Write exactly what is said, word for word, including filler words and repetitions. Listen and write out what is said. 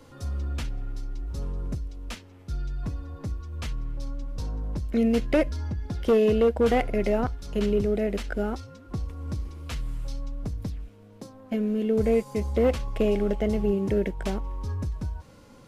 എന്നിട്ട് കേല് കൂടെ ഇടുക, എല്ലിലൂടെ എടുക്കുക, എമ്മിലൂടെ ഇട്ടിട്ട് കേയിലൂടെ തന്നെ വീണ്ടും എടുക്കുക.